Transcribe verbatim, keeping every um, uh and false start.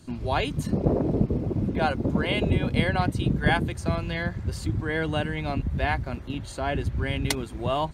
white. Got a brand new Aeronautique graphics on there. The Super Air lettering on the back on each side is brand new as well.